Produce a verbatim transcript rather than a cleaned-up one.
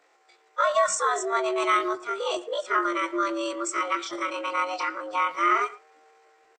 آیا سازمان ملل متحد می‌تواند مانع مسلح شدن ملل جهان گردد؟